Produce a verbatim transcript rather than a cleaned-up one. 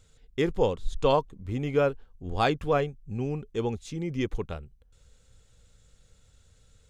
এরপর stock, vinegar, white wine, নুন এবং চিনি দিয়ে ফোটান